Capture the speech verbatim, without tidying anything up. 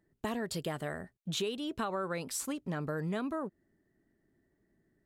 better together. J D Power ranks Sleep Number number